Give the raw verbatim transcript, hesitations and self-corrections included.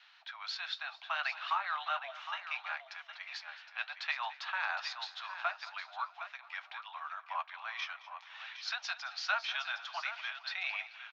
to assist in planning higher-level thinking activities and detailed tasks to effectively work with the gifted learner population. Since its inception in twenty fifteen,